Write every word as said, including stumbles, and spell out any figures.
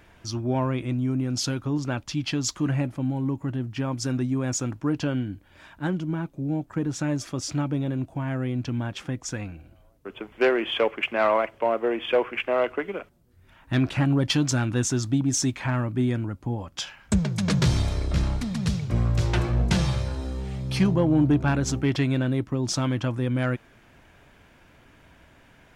There's worry in union circles that teachers could head for more lucrative jobs in the U S and Britain. And Mark Waugh criticized for snubbing an inquiry into match fixing. It's a very selfish, narrow act by a very selfish, narrow cricketer. I'm Ken Richards, and this is B B C Caribbean Report. Cuba won't be participating in an April summit of the American